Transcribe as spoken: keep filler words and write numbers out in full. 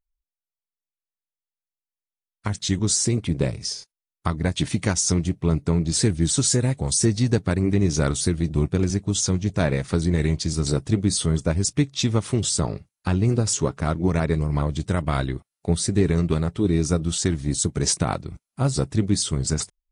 Artigo cento e dez. A gratificação de plantão de serviço será concedida para indenizar o servidor pela execução de tarefas inerentes às atribuições da respectiva função, além da sua carga horária normal de trabalho, considerando a natureza do serviço prestado, as atribuições extra